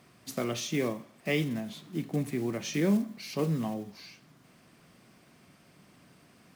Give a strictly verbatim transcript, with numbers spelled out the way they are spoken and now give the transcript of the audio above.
Instal·lació, eines i configuració són nous.